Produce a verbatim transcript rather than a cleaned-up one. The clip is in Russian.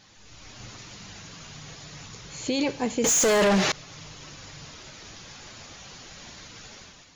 фильм офицеры.